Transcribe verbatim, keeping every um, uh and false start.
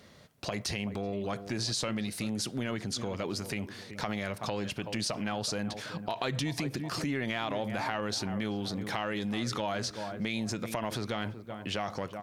play team ball. Like, there's just so many things. We know we can score. That was the thing coming out of college, but do something else. And I do think that clearing out of the Harris and Mills and Curry and these guys means that the front office is going, Jacques, like,